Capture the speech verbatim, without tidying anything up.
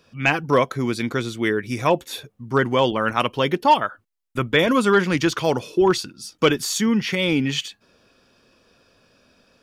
Matt Brook, who was in Chris is Weird, he helped Bridwell learn how to play guitar. The band was originally just called Horses, but it soon changed.